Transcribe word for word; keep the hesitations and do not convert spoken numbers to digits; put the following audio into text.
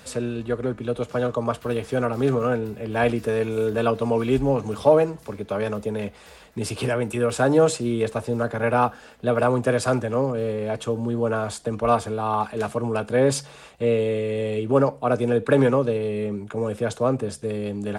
Es el, yo creo, el piloto español con más proyección ahora mismo, ¿no? en, en la élite del, del automovilismo. Es muy joven, porque todavía no tiene ni siquiera veintidós años y está haciendo una carrera, la verdad, muy interesante, ¿no? Eh, ha hecho muy buenas temporadas en la, en la Fórmula tres eh, y bueno, ahora tiene el premio, ¿no? De, como decías tú antes, de, de la